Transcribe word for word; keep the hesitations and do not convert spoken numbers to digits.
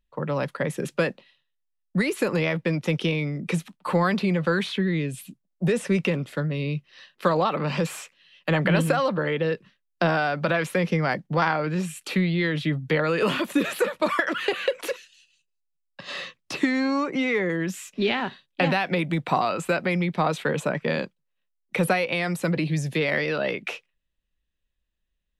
quarter life crisis. But recently I've been thinking, because quarantine anniversary is this weekend for me, for a lot of us, and I'm going to mm-hmm. celebrate it. Uh, but I was thinking like, wow, this is two years you've barely left this apartment. Two years. Yeah. And yeah. that made me pause. That made me pause for a second. Because I am somebody who's very like,